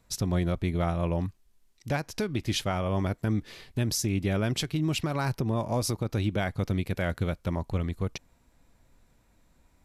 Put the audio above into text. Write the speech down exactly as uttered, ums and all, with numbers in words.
Ezt a mai napig vállalom. De hát többit is vállalom, hát nem, nem szégyellem, csak így most már látom azokat a hibákat, amiket elkövettem akkor, amikor